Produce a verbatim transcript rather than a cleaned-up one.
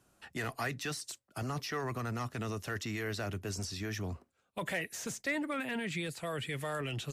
You know, I just, I'm not sure we're going to knock another thirty years out of business as usual. Okay, Sustainable Energy Authority of Ireland has